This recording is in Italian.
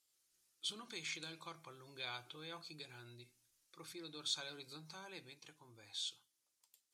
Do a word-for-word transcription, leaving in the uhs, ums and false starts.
Sono pesci dal corpo allungato e occhi grandi, profilo dorsale orizzontale e ventre convesso.